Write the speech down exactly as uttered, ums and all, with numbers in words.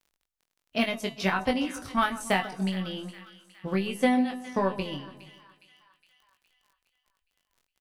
And it's a Japanese concept meaning reason for being.